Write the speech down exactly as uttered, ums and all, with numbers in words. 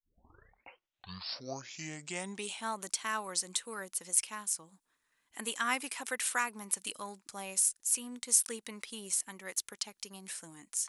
Before he again beheld the towers and turrets of his castle, and the ivy-covered fragments of the old place seemed to sleep in peace under its protecting influence.